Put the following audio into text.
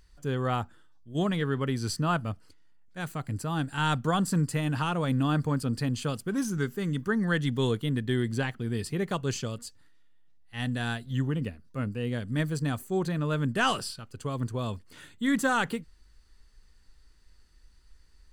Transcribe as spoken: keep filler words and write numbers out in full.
They're uh, warning everybody he's a sniper. About fucking time. Uh, Brunson ten, Hardaway nine points on ten shots. But this is the thing. You bring Reggie Bullock in to do exactly this. Hit a couple of shots and uh, you win a game. Boom, there you go. Memphis now fourteen eleven. Dallas up to twelve and twelve. Utah kick.